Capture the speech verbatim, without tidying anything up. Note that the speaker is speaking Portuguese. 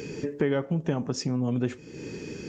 pegar com o tempo, assim, o nome das...